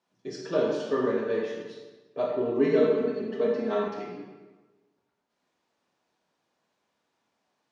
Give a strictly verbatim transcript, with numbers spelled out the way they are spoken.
is closed for renovations, but will reopen in twenty nineteen.